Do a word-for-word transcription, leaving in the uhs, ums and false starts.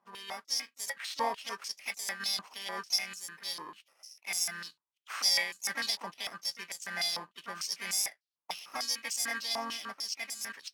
I mean, that's Star Trek's it's the main core things and goals. And so I think that's important for people to know, because if you're not one hundred percent enjoying it in the first couple of minutes,